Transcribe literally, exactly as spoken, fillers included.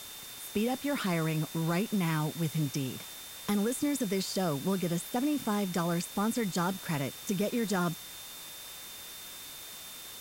Speed up your hiring right now with Indeed. And listeners of this show will get a seventy-five dollars sponsored job credit to get your job